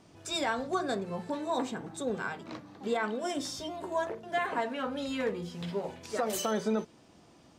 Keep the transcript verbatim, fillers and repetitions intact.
既然问了你们婚后想住哪里，两位新婚应该还没有蜜月旅行过。上上一次那